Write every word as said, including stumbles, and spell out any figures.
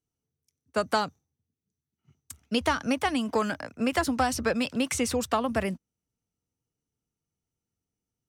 tota, mitä, mitä, niin kun, mitä sun päässä, miksi susta alun perin